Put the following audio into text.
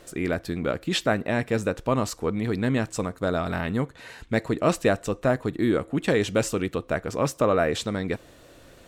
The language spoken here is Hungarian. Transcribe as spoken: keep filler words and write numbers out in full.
az életünkbe. A kislány elkezdett panaszkodni, hogy nem játszanak vele a lányok, meg hogy azt játszották, hogy ő a kutya, és beszorították az asztal alá, és nem engedték